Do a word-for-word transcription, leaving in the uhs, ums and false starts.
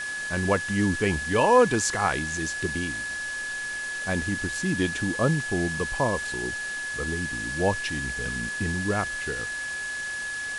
And what do you think your disguise is to be?" And he proceeded to unfold the parcel, the lady watching him in rapture.